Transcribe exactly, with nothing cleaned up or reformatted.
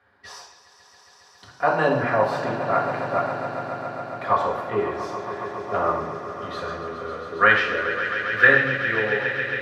And then how steep that, that cutoff is, um, you say the ratio, then you're